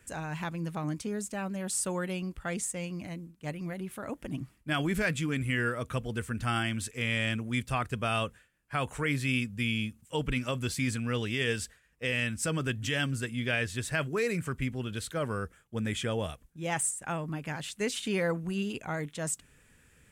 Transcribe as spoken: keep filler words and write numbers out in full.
uh, having the volunteers down there sorting, pricing, and getting ready for opening. Now, we've had you in here a couple different times, and we've talked about how crazy the opening of the season really is and some of the gems that you guys just have waiting for people to discover when they show up. Yes. Oh, my gosh. This year, we are just